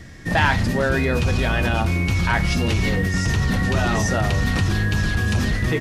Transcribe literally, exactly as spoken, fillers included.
fact where your vagina actually is. Well, so